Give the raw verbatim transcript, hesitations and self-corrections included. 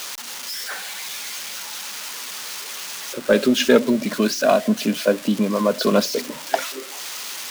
Verbreitungsschwerpunkt: Die größte Artenvielfalt liegen im Amazonasbecken.